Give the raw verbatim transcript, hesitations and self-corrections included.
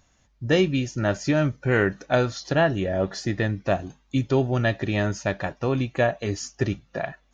Davis nació en Perth, Australia Occidental, y tuvo una crianza católica estricta.